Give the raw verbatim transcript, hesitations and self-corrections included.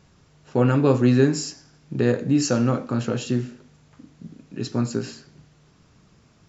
for a number of reasons there these are not constructive responses